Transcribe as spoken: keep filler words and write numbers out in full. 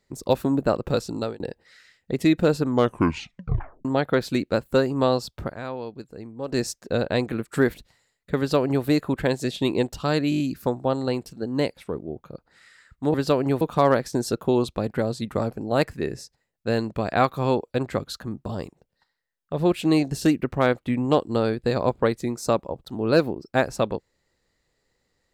often without the person knowing it. A two-person micro micro-sleep at thirty miles per hour with a modest uh, angle of drift can result in your vehicle transitioning entirely from one lane to the next, wrote Walker. More result in your car accidents are caused by drowsy driving like this than by alcohol and drugs combined. Unfortunately, the sleep-deprived do not know they are operating suboptimal levels at suboptimal